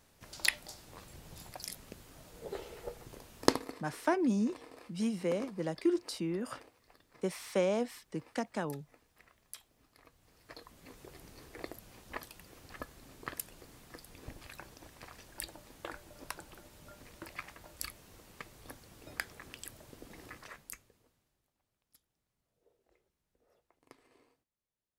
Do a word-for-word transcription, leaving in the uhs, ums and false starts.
Ma famille vivait de la culture des fèves de cacao.